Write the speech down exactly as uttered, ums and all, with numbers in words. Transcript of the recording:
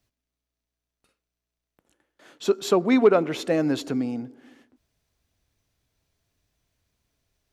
So, so we would understand this to mean